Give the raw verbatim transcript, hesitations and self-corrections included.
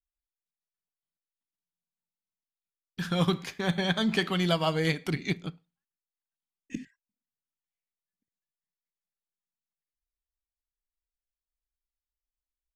Ok, anche con i lavavetri.